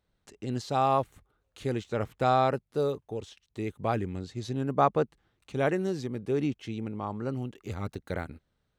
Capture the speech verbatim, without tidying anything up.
تہٕ انصاف، کھیلٕچ رفتار تہٕ کورسٕچ دیکھ بھالہِ منٛز حصہٕ نِنہٕ باپتھ کھلاڑٮ۪ن ہٕنٛز ذمہٕ دٲری چھِ یِمن معاملن ہُنٛد احاطہٕ کران۔